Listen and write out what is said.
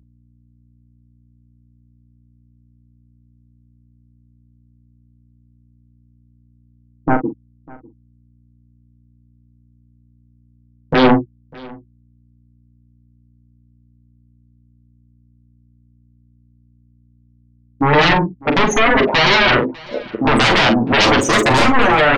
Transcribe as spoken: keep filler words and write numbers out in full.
Pensando qual é, devagar, vocês também